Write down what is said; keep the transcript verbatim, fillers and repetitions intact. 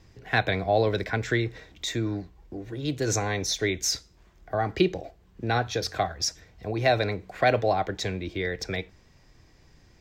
happening all over the country to redesign streets around people, not just cars. And we have an incredible opportunity here to make